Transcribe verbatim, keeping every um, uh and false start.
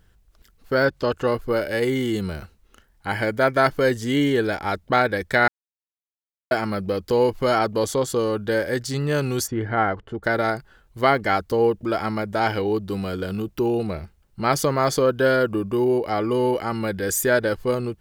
ƒe tɔtrɔ ƒe ɣeyiɣi me. Ahedada ƒe dziyiyi le akpa ɖeka amegbetɔwo ƒe agbɔsɔsɔ ɖe edzi nye nu si ha tukaɖa va gatɔwo kple ame dahewo dome le nutowo me. Masɔmasɔ ɖe ɖoɖo alo ame ɖe sia ɖe ƒe